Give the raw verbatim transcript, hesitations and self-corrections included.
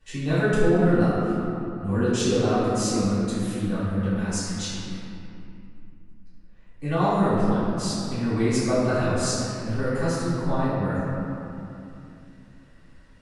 She never told her love, nor did she allow concealment to feed on her Damascus cheek. In all her employments, in her ways about the house, and her accustomed quiet mirth,